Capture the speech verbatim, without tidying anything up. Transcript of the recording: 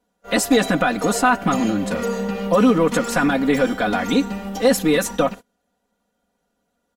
SBS नेपालीको साथमा हुनुहुन्छ। अरु रोचक सामग्रीहरूका लागि एसबीएस डट